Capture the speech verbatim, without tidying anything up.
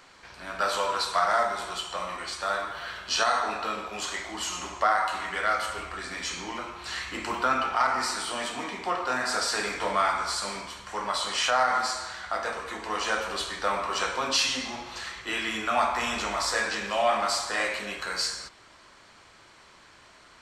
né, das obras paradas do Hospital Universitário, já contando com os recursos do P A C liberados pelo presidente Lula, e, portanto, há decisões muito importantes a serem tomadas, são informações chaves, até porque o projeto do hospital é um projeto antigo, ele não atende a uma série de normas técnicas